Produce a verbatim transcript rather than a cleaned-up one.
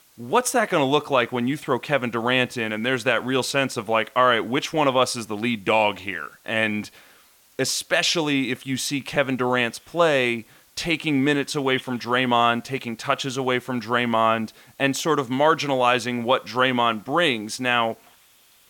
What's that going to look like when you throw Kevin Durant in and there's that real sense of like, all right, which one of us is the lead dog here? And especially if you see Kevin Durant's play taking minutes away from Draymond, taking touches away from Draymond, and sort of marginalizing what Draymond brings. Now,